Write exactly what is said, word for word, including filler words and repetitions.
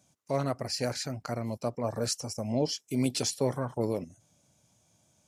Poden apreciar-se encara notables restes de murs i mitges torres rodones.